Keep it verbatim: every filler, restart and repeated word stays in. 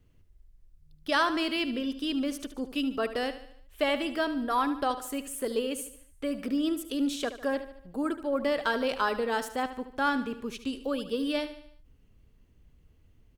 क्या मेरे milky mist cooking butter, Fevigum non toxic सलेस ते ग्रीन्स इन शक्कर, गुड़ पौडर आह्ले आर्डर आस्तै भुगतान दी पुश्टि होई गेई ऐ ?